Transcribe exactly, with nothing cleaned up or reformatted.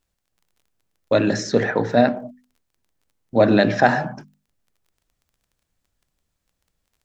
ولا السلحفاة ولا الفهد؟